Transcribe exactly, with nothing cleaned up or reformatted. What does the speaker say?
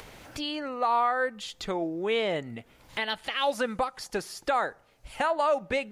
fifty large to win and a thousand bucks to start. Hello, big